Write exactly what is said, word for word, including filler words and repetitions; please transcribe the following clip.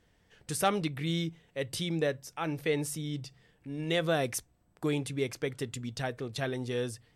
to some degree, a team that's unfancied, never ex- going to be expected to be title challengers.